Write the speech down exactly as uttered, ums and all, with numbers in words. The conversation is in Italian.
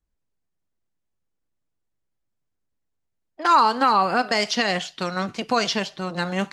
No, no, vabbè, certo, non ti puoi certo, a meno